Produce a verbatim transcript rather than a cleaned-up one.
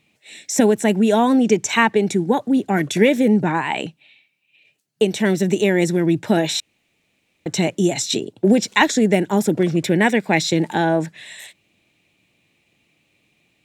So it's like we all need to tap into what we are driven by in terms of the areas where we push to E S G, which actually then also brings me to another question of